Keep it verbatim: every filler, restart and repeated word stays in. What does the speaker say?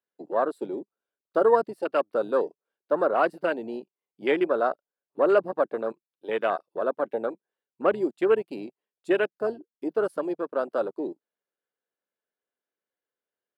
వారసులు తరువాతి శతాబ్దాల్లో తమ రాజధానిని ఏళిమల, వల్లభపట్టణం లేదా వలపట్టణం మరియు చివరికి చిరక్కల్ ఇతర సమీప ప్రాంతాలకు